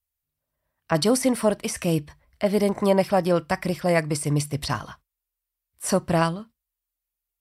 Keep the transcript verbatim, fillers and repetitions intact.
A Josin Ford Escape evidentně nechladil tak rychle, jak by si Misty přála. Co pral?